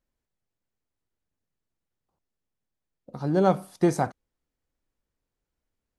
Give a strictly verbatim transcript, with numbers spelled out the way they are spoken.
خلينا في تسعة.